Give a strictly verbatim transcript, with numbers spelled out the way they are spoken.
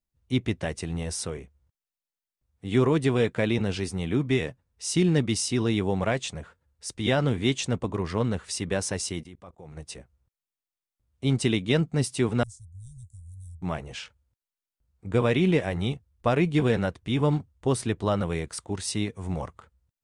и питательнее сои. Юродивая калина жизнелюбия сильно бесила его мрачных, спьяну вечно погруженных в себя соседей по комнате. Интеллигентностью в нас манишь. Говорили они, порыгивая над пивом после плановой экскурсии в морг.